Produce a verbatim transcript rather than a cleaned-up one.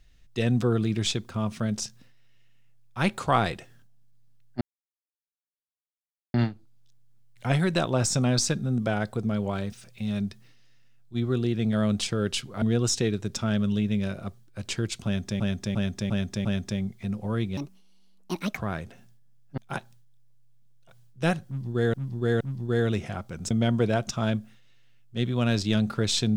Denver Leadership Conference. I cried. Mm. I heard that lesson. I was sitting in the back with my wife, and we were leading our own church. I'm real estate at the time and leading a, a, a church planting, planting, planting, planting, planting in Oregon. And I cried. I, that rare, rare, rarely happens. I remember that time, maybe when I was a young Christian,